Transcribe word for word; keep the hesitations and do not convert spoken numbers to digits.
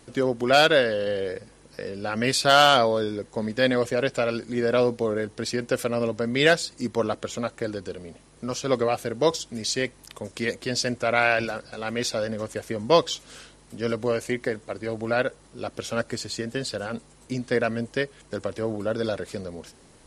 El Partido Popular, eh, la mesa o el comité de negociadores estará liderado por el presidente Fernando López Miras y por las personas que él determine. No sé lo que va a hacer Vox, ni sé con quién, quién sentará a la, a la mesa de negociación Vox. Yo le puedo decir que el Partido Popular, las personas que se sienten serán íntegramente del Partido Popular de la región de Murcia.